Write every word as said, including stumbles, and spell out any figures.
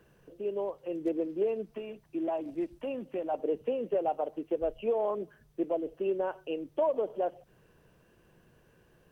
Sino independiente y la existencia, la presencia, la participación de Palestina en todas las